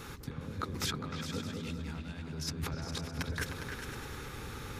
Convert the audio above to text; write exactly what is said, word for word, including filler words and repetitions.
třeba třeba jižní Hané, kde jsem farář, tak